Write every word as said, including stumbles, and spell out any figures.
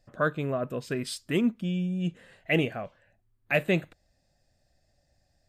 parking lot, they'll say stinky. Anyhow, I think